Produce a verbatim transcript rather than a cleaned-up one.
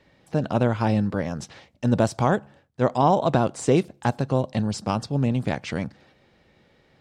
than other high-end brands. And the best part? They're all about safe, ethical, and responsible manufacturing.